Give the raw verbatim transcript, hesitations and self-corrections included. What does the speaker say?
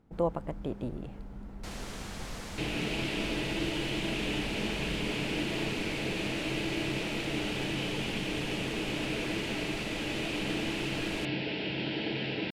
ตัวปกติดี